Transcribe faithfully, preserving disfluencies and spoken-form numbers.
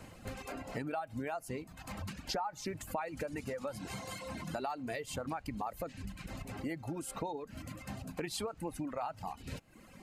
हिंगराज मीणा से chargesheet file करने के एवज में दलाल महेश शर्मा की मार्फत ये घूसखोर रिश्वत वसूल रहा था।